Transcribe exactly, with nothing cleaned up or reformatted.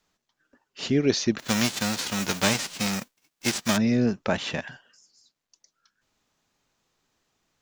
He received commissions from the Vice King Ismail Pasha.